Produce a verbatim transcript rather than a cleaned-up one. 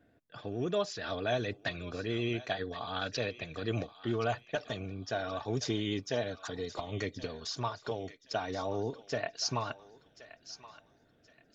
好多時候咧，你定嗰啲計劃啊，即係定嗰啲目標咧，一定就好似即係佢哋講嘅叫做 SMART goal，就係有即係 SMART。